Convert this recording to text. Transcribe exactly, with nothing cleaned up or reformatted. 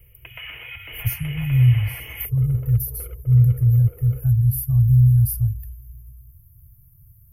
For several years, further tests will be conducted at this Sardinia site.